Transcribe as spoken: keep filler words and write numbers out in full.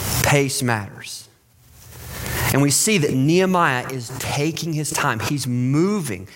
Pace matters. And we see that Nehemiah is taking his time. He's moving.